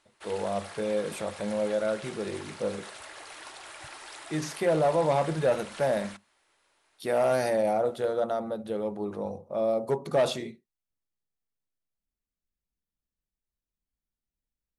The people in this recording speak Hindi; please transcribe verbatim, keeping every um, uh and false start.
तो वहाँ पे शॉपिंग वगैरह ठीक हो जाएगी। पर इसके अलावा वहाँ पे तो जा सकते हैं। क्या है यार उस जगह का नाम, मैं जगह भूल रहा हूँ, अ, गुप्त काशी।